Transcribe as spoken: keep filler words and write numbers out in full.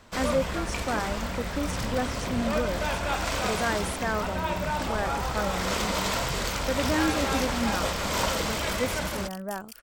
As they passed by, the priest blessed him in words, but his eyes scowled on them, whereat the following evening. But the damsel heeded him not, but looked wistfully on Ralph.